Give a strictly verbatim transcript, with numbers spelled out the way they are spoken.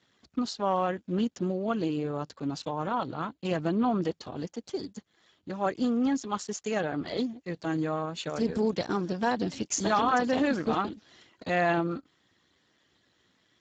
Och svar, mitt mål är ju att kunna svara alla, även om det tar lite tid. Jag har ingen som assisterar mig, utan jag kör det ju... Det borde andevärlden fixa. Ja, eller hur va? Um,